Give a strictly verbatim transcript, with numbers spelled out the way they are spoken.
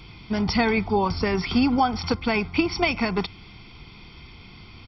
And Terry Guo says he wants to play peacemaker between